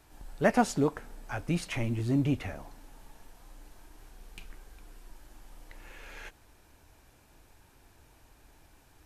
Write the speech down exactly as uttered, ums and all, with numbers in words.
Let us look at these changes in detail.